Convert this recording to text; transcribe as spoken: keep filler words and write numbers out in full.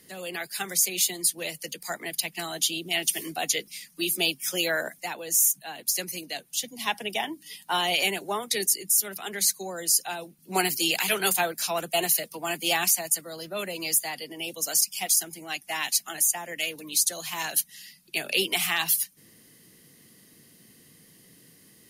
So in our conversations with the Department of Technology, Management and Budget, we've made clear that was uh, something that shouldn't happen again, uh, and it won't. It's, it sort of underscores uh, one of the, I don't know if I would call it a benefit, but one of the assets of early voting is that it enables us to catch something like that on a Saturday when you still have, you know, eight and a half